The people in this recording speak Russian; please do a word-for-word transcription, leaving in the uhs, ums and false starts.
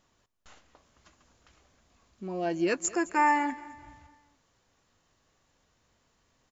молодец какая